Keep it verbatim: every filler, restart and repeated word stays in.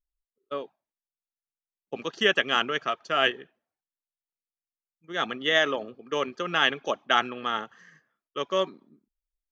แล้ว ผมก็เครียดจากงานด้วยครับ ใช่ ทุกอย่างมันแย่ลง ผมโดนเจ้านายนั้นกดดันลงมา แล้วก็